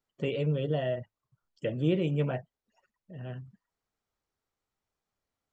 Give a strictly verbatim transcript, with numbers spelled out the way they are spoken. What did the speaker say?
Thì em nghĩ là trộm vía đi, nhưng mà à,